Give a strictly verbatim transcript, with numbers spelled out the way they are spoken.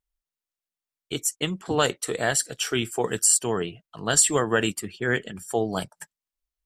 It's impolite to ask a tree for its story unless you are ready to hear it in full length.